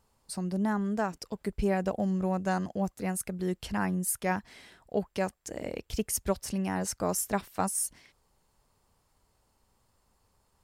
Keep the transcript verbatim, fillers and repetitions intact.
som du nämnde, att ockuperade områden återigen ska bli ukrainska och att eh, krigsbrottslingar ska straffas.